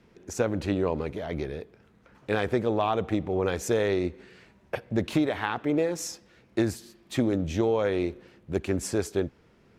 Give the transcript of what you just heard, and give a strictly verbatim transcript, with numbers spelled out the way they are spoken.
seventeen-year-old, I'm like, yeah, I get it. And I think a lot of people, when I say the key to happiness is to enjoy the consistent